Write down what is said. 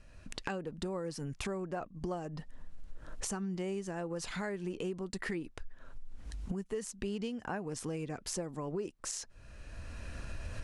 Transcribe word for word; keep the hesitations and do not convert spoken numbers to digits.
out of doors and throwed up blood. Some days I was hardly able to creep. With this beating, I was laid up several weeks.